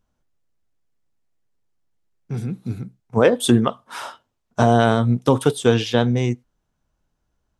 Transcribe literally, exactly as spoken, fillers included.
Mhm, mhm. Ouais, absolument. Euh, donc toi, tu as jamais